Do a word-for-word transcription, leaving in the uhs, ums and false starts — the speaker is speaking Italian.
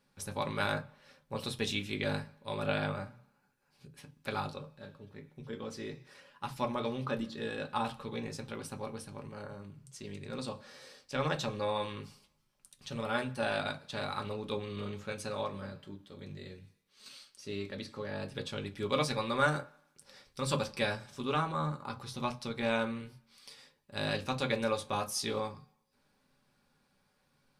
queste forme molto specifiche, omere pelato, eh, comunque, comunque così, a forma comunque di eh, arco, quindi sempre questa for- queste forme simili, non lo so, secondo me c'hanno, c'hanno veramente, cioè, hanno avuto un- un'influenza enorme e tutto, quindi sì, capisco che ti piacciono di più, però secondo me, non so perché, Futurama ha questo fatto che, eh, il fatto che è nello spazio,